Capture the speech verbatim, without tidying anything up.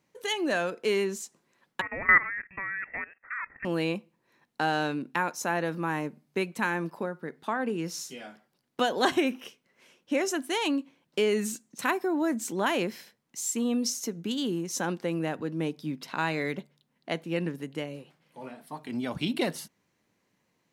The thing, though, is um, outside of my big-time corporate parties. Yeah. But, like, here's the thing, is Tiger Woods' life seems to be something that would make you tired at the end of the day. Well, that fucking, yo, he gets...